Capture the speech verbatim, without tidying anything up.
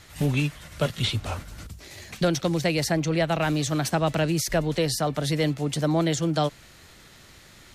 pugui participar. Doncs, com us deia, Sant Julià de Ramis, on estava previst que votés el president Puigdemont, és un dels